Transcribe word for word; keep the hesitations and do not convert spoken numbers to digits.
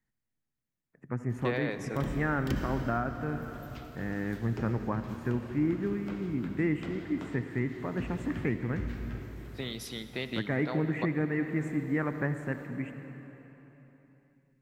Tipo assim, só Que de, é essa? tipo assim, ah, em tal data, é, vou entrar no quarto do seu filho e deixe que ser feito pra deixar ser feito, né? Sim, sim, Só que entendi. aí Então, quando ba- chega meio que esse dia, ela percebe que o bicho